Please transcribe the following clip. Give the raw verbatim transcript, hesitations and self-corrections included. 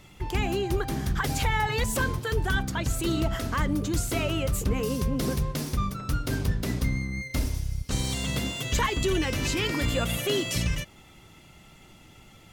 Game, I tell you something that I see, and you say its name. Try doing a jig with your feet.